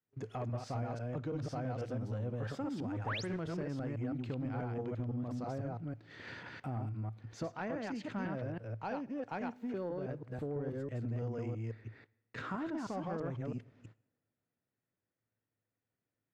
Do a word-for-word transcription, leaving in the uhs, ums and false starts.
a Messiah, a good Messiah doesn't live, or something like that. Pretty much saying like, yeah, kill me, I will become a Messiah. Um, so I actually kind of, I I feel that Forrest and Lily kind of saw her like the